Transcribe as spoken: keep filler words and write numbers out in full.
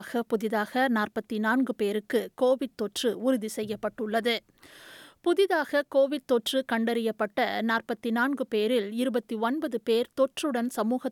புதிதாக நாற்பத்தி நான்கு பேருக்கு கோவிட் தொற்று உறுதி செய்யப்பட்டுள்ளது. புதிதாக கோவிட் தொற்று கண்டறியப்பட்ட நாற்பத்தி நான்கு பேரில் இருபத்தி ஒன்பது பேர் தொற்றுடன் சமூக